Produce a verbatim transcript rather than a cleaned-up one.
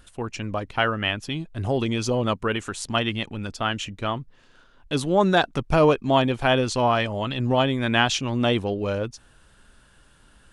fortune by chiromancy, and holding his own up ready for smiting it when the time should come, as one that the poet might have had his eye on in writing the national naval words.